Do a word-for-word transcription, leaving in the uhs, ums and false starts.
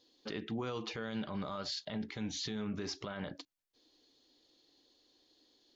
it will turn on us and consume this planet.